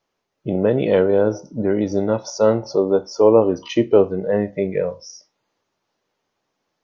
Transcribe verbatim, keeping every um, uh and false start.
In many areas, there is enough sun so that solar is cheaper than anything else.